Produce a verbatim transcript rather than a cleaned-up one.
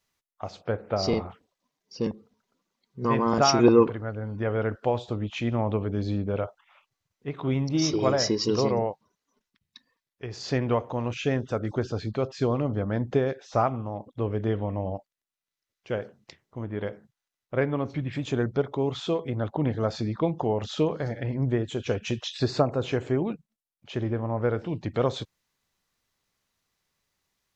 Sì, Aspetta sì. No, ma ci vent'anni credo. prima de- di avere il posto vicino dove desidera. E quindi qual Sì, è? sì, sì, sì. Loro, essendo a conoscenza di questa situazione, ovviamente sanno dove devono, cioè, come dire, rendono più difficile il percorso in alcune classi di concorso e, e invece, cioè, c- sessanta C F U ce li devono avere tutti, però se